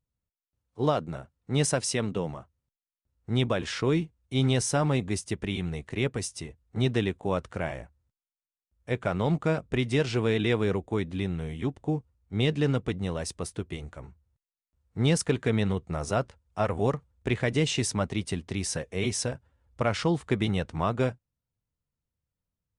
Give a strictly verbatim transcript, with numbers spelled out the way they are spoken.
Ладно, не совсем дома. Небольшой и не самой гостеприимной крепости, недалеко от края. Экономка, придерживая левой рукой длинную юбку, медленно поднялась по ступенькам. Несколько минут назад Арвор, приходящий смотритель Триса Эйса, прошел в кабинет мага